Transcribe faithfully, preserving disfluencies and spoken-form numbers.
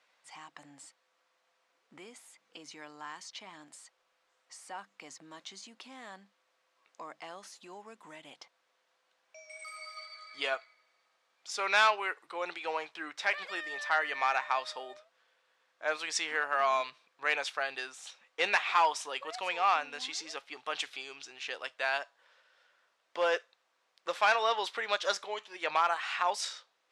happens. This is your last chance. Suck as much as you can, or else you'll regret it. Yep. So now we're going to be going through technically the entire Yamada household. As we can see here, her um Reina's friend is in the house, like, what's going on? Then she sees a few, bunch of fumes and shit like that. But the final level is pretty much us going through the Yamada house